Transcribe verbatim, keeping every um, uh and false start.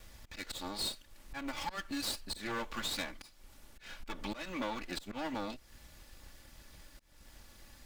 pixels and the hardness zero percent. The blend mode is normal